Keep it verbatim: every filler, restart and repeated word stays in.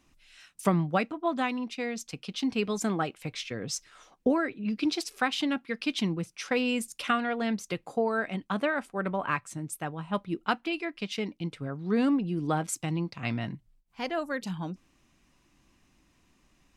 From wipeable dining chairs to kitchen tables and light fixtures. Or you can just freshen up your kitchen with trays, counter lamps, decor, and other affordable accents that will help you update your kitchen into a room you love spending time in. Head over to home